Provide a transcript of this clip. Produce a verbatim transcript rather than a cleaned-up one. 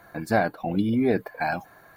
在同一月台。